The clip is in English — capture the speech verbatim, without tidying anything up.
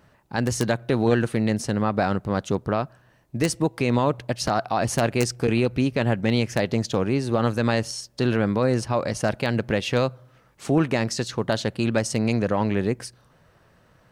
and the Seductive World of Indian Cinema by Anupama Chopra. This book came out at S R K's career peak and had many exciting stories. One of them I still remember is how S R K under pressure fooled gangster Chhota Shakeel by singing the wrong lyrics.